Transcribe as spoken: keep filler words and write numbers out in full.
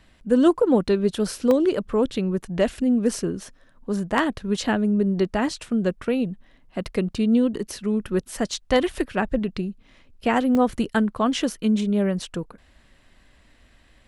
The locomotive, which was slowly approaching with deafening whistles, was that which, having been detached from the train, had continued its route with such terrific rapidity, carrying off the unconscious engineer and stoker.